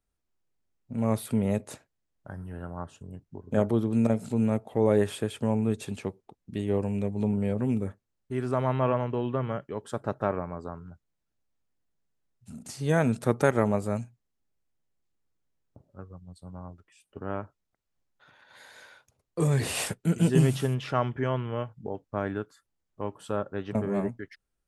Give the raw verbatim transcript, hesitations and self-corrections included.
Masumiyet. Bence öyle, masumiyet burada. Ya bu bundan bunlar kolay eşleşme olduğu için çok bir yorumda bulunmuyorum da. Bir Zamanlar Anadolu'da mı yoksa Tatar Ramazan mı? Yani Tatar Ramazan. Tatar Ramazan'ı aldık üst tura. Ay. Bizim için şampiyon mu Bob Pilot yoksa Recep İvedik Tamam. üç?